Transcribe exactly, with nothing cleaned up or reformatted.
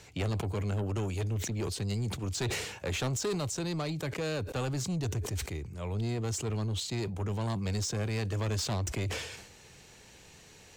Jana Pokorného budou jednotliví ocenění tvůrci. Šanci na ceny mají také televizní detektivky. Loni ve sledovanosti bodovala minisérie devadesátky.